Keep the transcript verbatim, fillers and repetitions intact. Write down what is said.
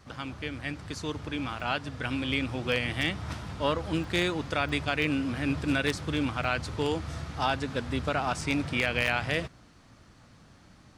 धाम के महंत किशोरपुरी महाराज ब्रह्मलीन हो गए हैं और उनके उत्तराधिकारी महंत नरेशपुरी महाराज को आज गद्दी पर आसीन किया गया है।